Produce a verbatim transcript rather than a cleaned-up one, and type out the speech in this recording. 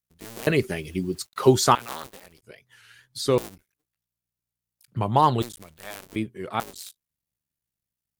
do anything, and he would co-sign on to anything. So my mom leaves my dad. We, I was